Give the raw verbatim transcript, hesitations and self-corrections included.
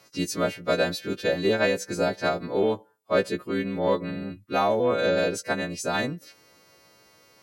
die zum Beispiel bei deinem spirituellen Lehrer jetzt gesagt haben, oh, heute grün, morgen blau, äh, das kann ja nicht sein.